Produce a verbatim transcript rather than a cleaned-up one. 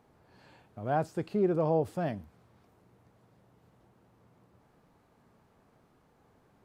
Now that's the key to the whole thing.